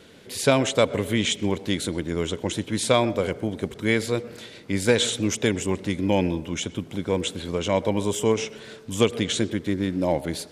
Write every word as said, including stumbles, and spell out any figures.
A petição está previsto no artigo cinquenta e dois da Constituição da República Portuguesa, exerce-se nos termos do artigo nono do Estatuto Político Administrativo da Região Autónoma dos Açores, dos artigos cento e oitenta e nove